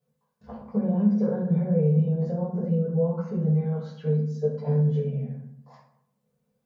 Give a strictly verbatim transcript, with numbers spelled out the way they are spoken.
Relaxed and unhurried, he resolved that he would walk through the narrow streets of Tangier.